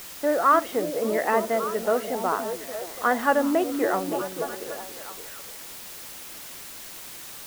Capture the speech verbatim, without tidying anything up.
There's options in your Advent devotion box on how to make your own native.